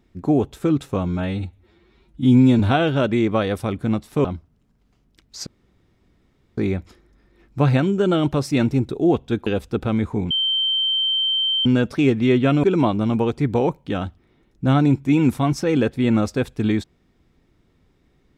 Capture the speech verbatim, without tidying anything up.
gåtfullt för mig. Ingen här hade i varje fall kunnat föra. Se. Vad händer när en patient inte återgår efter permission? Den tredje januari skulle mannen ha varit tillbaka. När han inte infann sig lät vi genast efterlyst